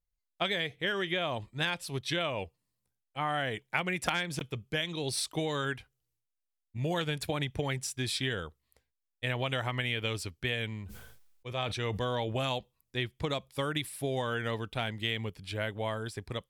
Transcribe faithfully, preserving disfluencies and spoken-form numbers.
Okay, here we go. That's with Joe. All right. How many times have the Bengals scored more than twenty points this year? And I wonder how many of those have been without Joe Burrow. Well, they've put up thirty-four in an overtime game with the Jaguars. They put up